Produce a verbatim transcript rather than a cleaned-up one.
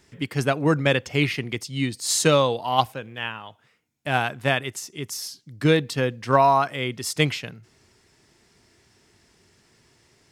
because that word meditation gets used so often now uh, that it's it's good to draw a distinction.